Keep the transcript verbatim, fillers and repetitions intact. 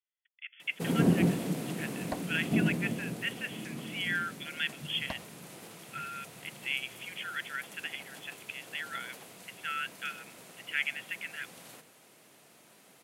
it's it's context dependent, but I feel like this is this is sincere on my bullshit. Uh, it's a future address to the haters just in case they arrive. It's not um, antagonistic in that